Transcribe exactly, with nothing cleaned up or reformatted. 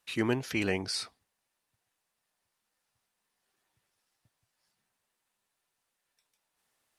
Human feelings.